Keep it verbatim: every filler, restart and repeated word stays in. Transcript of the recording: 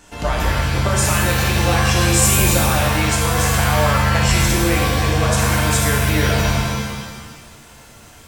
The first time that people actually see Zaya Lee's first power that she's doing in the Western Hemisphere here.